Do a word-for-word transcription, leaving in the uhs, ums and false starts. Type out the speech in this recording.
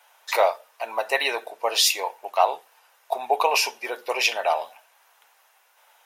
que, en matèria de cooperació local, convoca la subdirectora general.